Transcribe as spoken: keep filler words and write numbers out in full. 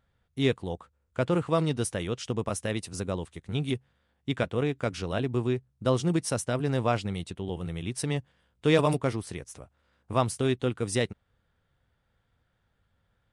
и эклог, которых вам недостает, чтобы поставить в заголовке книги, и которые, как желали бы вы, должны быть составлены важными и титулованными лицами, то я вам укажу средства. Вам стоит только взять